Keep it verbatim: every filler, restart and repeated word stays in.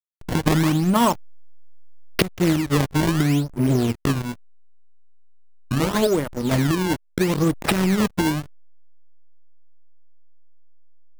Kobo manok keken wek me lung olor piny ma oweko lalur opoto canye piny.